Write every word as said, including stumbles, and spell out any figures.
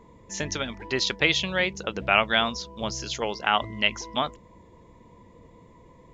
Sentiment and participation rates of the Battlegrounds once this rolls out next month.